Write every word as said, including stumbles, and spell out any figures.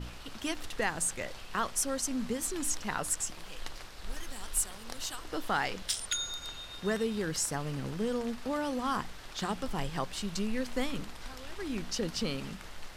Gift Basket, outsourcing business tasks. What about selling with Shopify? Whether you're selling a little or a lot, Shopify helps you do your thing, however you cha-ching.